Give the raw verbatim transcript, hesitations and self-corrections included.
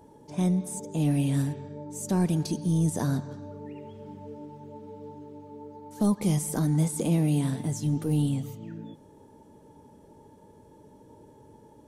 Tensed area starting to ease up. Focus on this area as you breathe.